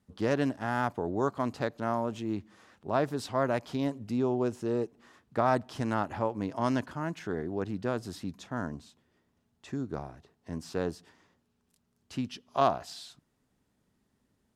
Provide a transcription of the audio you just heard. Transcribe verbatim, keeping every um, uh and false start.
get an app or work on technology. Life is hard. I can't deal with it. God cannot help me. On the contrary, what he does is he turns to God and says, teach us